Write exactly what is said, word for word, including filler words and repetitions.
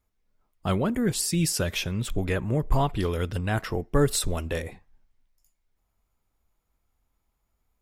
I wonder if C-sections will get more popular than natural births one day.